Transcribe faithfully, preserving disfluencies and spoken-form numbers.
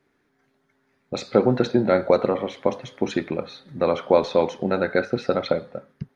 Les preguntes tindran quatre respostes possibles, de les quals sols una d'aquestes serà certa.